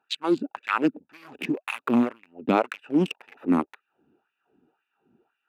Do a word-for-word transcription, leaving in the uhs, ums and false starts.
اَتھ منٛز اچانک چھُ اکھ مُردار گژھنَس خوفناک